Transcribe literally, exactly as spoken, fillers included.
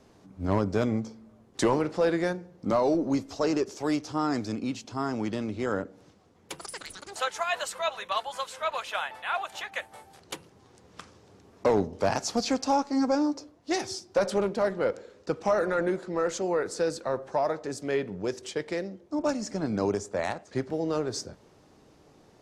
No, it didn't. Do you want me to play it again? No, we've played it three times, and each time we didn't hear it. So try the Scrubbly Bubbles of Scrub-O-Shine, now with chicken. Oh, that's what you're talking about? Yes, that's what I'm talking about. The part in our new commercial where it says our product is made with chicken. Nobody's going to notice that. People will notice that.